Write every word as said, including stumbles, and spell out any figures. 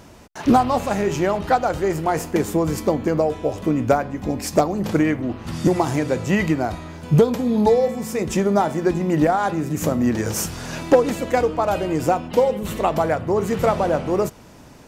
Na nossa região, cada vez mais pessoas estão tendo a oportunidade de conquistar um emprego e uma renda digna, dando um novo sentido na vida de milhares de famílias. Por isso, quero parabenizar todos os trabalhadores e trabalhadoras